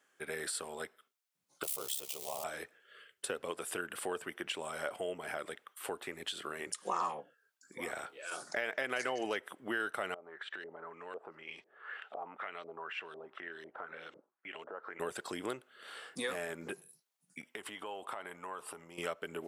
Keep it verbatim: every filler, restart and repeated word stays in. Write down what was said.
today. So like the first of July to about the third to fourth week of July at home, I had like fourteen inches of rain. Wow. Yeah. Yeah. And and I know like we're kind of on the extreme. I know north of me, um, kind of on the North Shore, Lake Erie, kind of, you know, directly north of Cleveland. Yeah. And if you go kind of north of me up into